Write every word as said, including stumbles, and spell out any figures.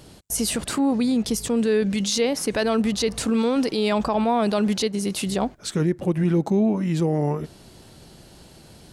C'est surtout, oui, une question de budget. C'est pas dans le budget de tout le monde et encore moins dans le budget des étudiants. Parce que les produits locaux, ils ont...